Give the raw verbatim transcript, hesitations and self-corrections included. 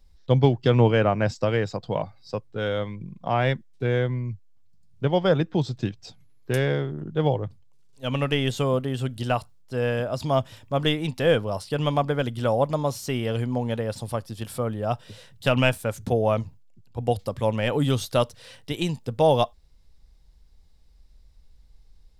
de bokar nog redan nästa resa, tror jag. Så att, eh, nej, det, det var väldigt positivt. Det, det var det. Ja, men och det är ju så, det är ju så glatt. Alltså man, man blir inte överraskad, men man blir väldigt glad när man ser hur många det är som faktiskt vill följa Kalmar F F på, på bortaplan med. Och just att det inte bara